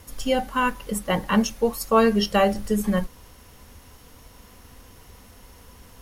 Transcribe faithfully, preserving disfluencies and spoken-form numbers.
Tierpark ist ein anspruchsvoll gestaltetes